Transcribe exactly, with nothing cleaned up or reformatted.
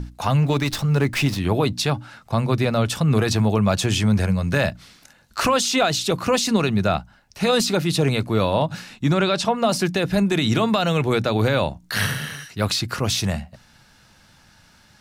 광고 뒤 첫 노래 퀴즈 요거 있죠. 광고 뒤에 나올 첫 노래 제목을 맞춰주시면 되는 건데 크러쉬 아시죠? 크러쉬 노래입니다. 태연 씨가 피처링했고요. 이 노래가 처음 나왔을 때 팬들이 이런 반응을 보였다고 해요. 크, 역시 크러쉬네.